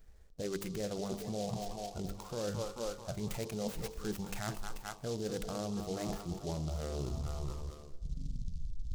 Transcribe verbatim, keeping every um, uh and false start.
They were together once more, and the crow, having taken off his prison cap, held it at arm's length with one hose.